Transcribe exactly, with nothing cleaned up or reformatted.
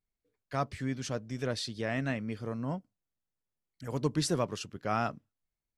κάποιου είδους αντίδραση για ένα ημίχρονο. Εγώ το πίστευα προσωπικά.